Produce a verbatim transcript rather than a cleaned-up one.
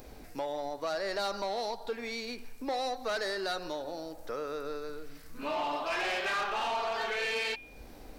Mon valet la monte, lui, mon valet la monte. Mon valet la monte, lui.